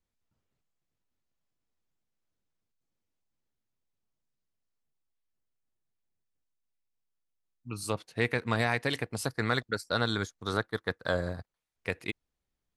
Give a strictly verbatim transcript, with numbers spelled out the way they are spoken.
بالظبط، هي كانت، ما هي هيتهيألي كانت مساكن الملك، بس انا اللي مش متذكر كانت آه كانت ايه.